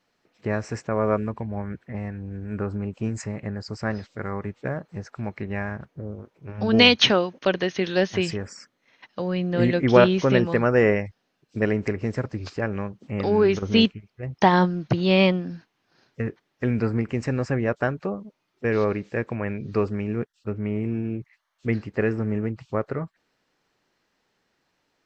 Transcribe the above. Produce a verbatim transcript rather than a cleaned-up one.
Ya se estaba dando como en en dos mil quince, en esos años, pero ahorita es como que ya un, un Un boom, hecho, por decirlo así. así es. Uy, no, Y- igual con el loquísimo. tema de, de la inteligencia artificial, ¿no? En Uy, sí, dos mil quince, también. eh, en dos mil quince no se veía tanto, pero ahorita como en dos mil, dos mil veintitrés, dos mil veinticuatro,